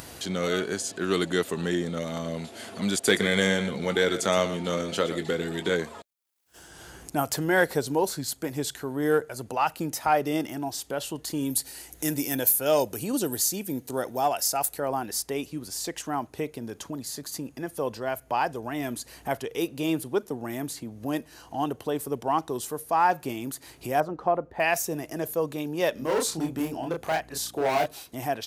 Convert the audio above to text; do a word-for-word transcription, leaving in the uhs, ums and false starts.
You know, it's, it's really good for me. You know, um, I'm just taking it in one day at a time, you know, and try to get better every day. Now, Temarrick has mostly spent his career as a blocking tight end and on special teams in the N F L, but he was a receiving threat while at South Carolina State. He was a sixth-round pick in the twenty sixteen N F L draft by the Rams. After eight games with the Rams, he went on to play for the Broncos for five games. He hasn't caught a pass in an N F L game yet, mostly being on the practice squad, and had a